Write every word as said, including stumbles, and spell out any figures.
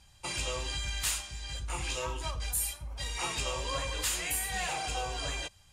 Upload, upload, upload like the wind. Upload like the